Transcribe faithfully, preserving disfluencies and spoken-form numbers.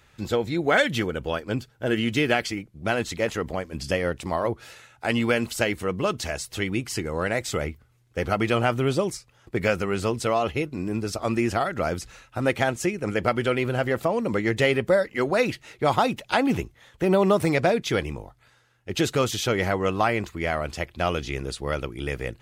And so if you were due an appointment, and if you did actually manage to get your appointment today or tomorrow, and you went, say, for a blood test three weeks ago or an x-ray, they probably don't have the results because the results are all hidden in this, on these hard drives and they can't see them. They probably don't even have your phone number, your date of birth, your weight, your height, anything. They know nothing about you anymore. It just goes to show you how reliant we are on technology in this world that we live in.